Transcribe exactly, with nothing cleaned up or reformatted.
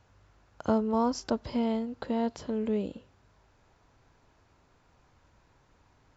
A mouse penned quietly.